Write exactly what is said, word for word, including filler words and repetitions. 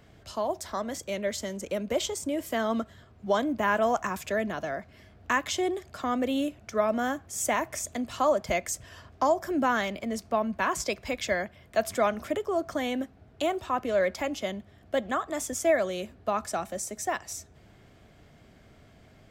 Paul Thomas Anderson's ambitious new film, One Battle After Another. Action, comedy, drama, sex, and politics all combine in this bombastic picture that's drawn critical acclaim and popular attention, but not necessarily box office success.